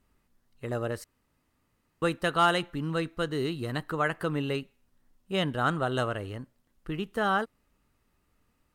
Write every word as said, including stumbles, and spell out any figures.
இளவரசி, வைத்த காலை பின்வைப்பது எனக்கு வழக்கமில்லை என்றான் வல்லவரையன். பிடித்தால்